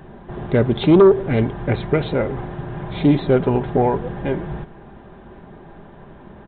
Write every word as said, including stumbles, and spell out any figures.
Cappuccino and espresso, she settled for an